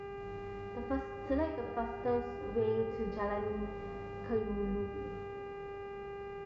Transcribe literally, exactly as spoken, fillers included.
The first, select the fastest way to Jalan Kelulut.